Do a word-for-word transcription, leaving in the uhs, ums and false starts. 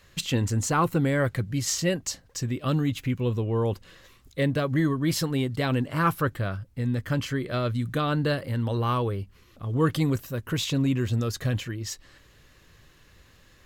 Christians in South America be sent to the unreached people of the world. And uh, we were recently down in Africa, in the country of Uganda and Malawi, uh, working with uh, Christian leaders in those countries.